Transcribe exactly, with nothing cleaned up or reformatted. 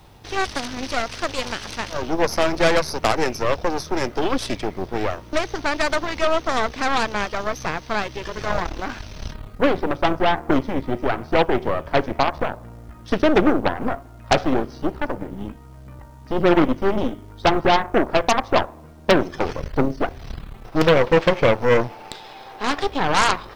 要等很久，特别麻烦。呃，如果商家要是打点折或者送点东西，就不会要。每次商家都会给我说开完了，叫我下次来，结果都搞完了。为什么商家会拒绝向消费者开具发票？是真的用完了，还是有其他的原因？今天为你揭秘商家不开发票背后的真相。你们要开发票不？啊，开票了。